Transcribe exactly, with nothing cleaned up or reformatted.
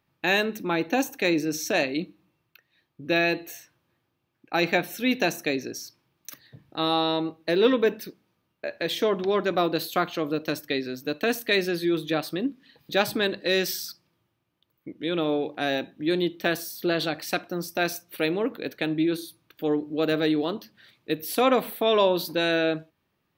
And my test cases say that I have three test cases. Um, a little bit, a short word about the structure of the test cases. The test cases use Jasmine. Jasmine is, you know, a unit test slash acceptance test framework. It can be used for whatever you want. It sort of follows the